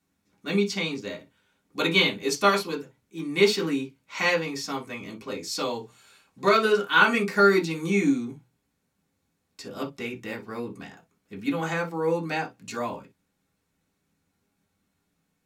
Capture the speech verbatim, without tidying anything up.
Let me change that. But again, it starts with initially having something in place. So, brothers, I'm encouraging you to update that roadmap. If you don't have a roadmap, draw it.